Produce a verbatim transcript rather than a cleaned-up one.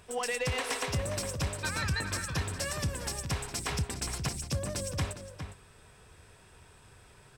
What it is.